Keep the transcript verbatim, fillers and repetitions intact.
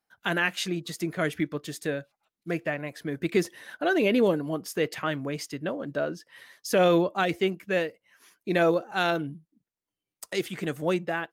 and actually just encourage people just to make that next move, because I don't think anyone wants their time wasted. No one does. So I think that, you know, um, if you can avoid that,